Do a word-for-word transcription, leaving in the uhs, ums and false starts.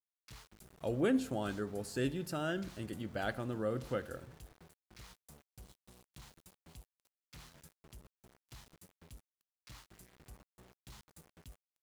A winch winder will save you time and get you back on the road quicker.